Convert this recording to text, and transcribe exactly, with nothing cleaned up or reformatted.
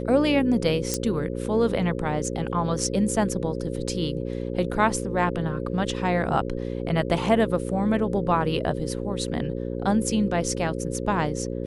Earlier in the day, Stuart, full of enterprise and almost insensible to fatigue, had crossed the Rappahannock much higher up, and at the head of a formidable body of his horsemen, unseen by scouts and spies,